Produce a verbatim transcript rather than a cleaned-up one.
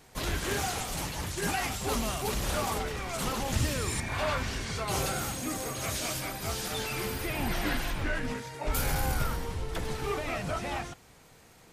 Maximum! Level two! Danger! Fantastic!